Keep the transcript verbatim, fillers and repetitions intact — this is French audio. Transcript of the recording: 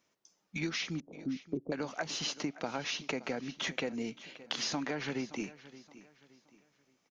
Yoshimitsu est alors assisté par Ashikaga Mitsukane qui s'engage à l'aider.